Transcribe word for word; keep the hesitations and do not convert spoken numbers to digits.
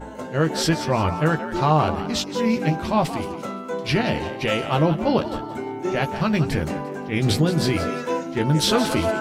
Eric Citron, Eric Todd, History and Coffee, Jay, Jay Otto Bullet, Jack Huntington, James Lindsay, Jim and Sophie,